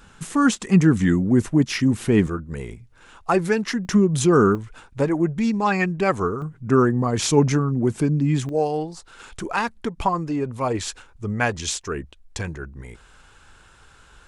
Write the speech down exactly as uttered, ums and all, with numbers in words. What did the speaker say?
First interview with which you favored me, I ventured to observe that it would be my endeavor, during my sojourn within these walls, to act upon the advice the magistrate tendered me.